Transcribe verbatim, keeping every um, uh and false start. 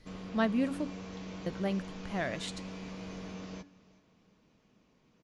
My beautiful at length perished.